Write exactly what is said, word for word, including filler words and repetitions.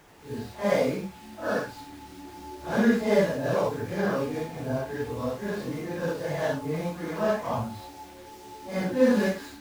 is A, hertz. Understand that metals are generally good conductors of electricity because they have getting free electrons. In physics,